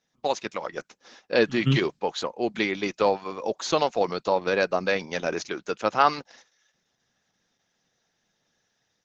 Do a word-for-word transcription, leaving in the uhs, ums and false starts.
basketlaget eh, dyker mm. upp också och blir lite av också någon form av räddande ängel här i slutet, för att han